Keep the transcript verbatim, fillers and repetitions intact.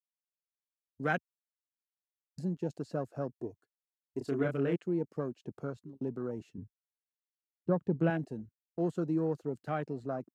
Radical isn't just a self-help book. It's a revelatory approach to personal liberation. Doctor Blanton, also the author of titles like